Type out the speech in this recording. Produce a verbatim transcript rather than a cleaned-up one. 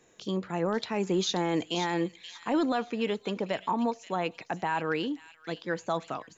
prioritization. And I would love for you to think of it almost like a battery, like your cell phone.